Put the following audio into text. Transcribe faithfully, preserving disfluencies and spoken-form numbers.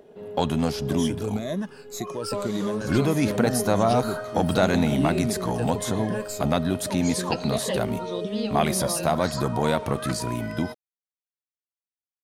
Odnož druidov. V ľudových predstavách, obdarení magickou mocou a nadľudskými schopnosťami, mali sa stavať do boja proti zlým duchom